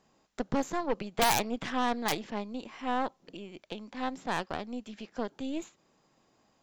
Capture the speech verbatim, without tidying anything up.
the person will be there anytime, like if I need help in, in times that I got any difficulties.